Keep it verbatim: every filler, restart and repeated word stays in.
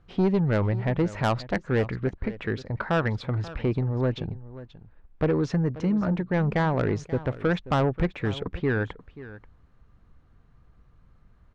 Heathen Roman had his house decorated with pictures and carvings from his pagan religion. But it was in the dim underground galleries that the first Bible pictures appeared.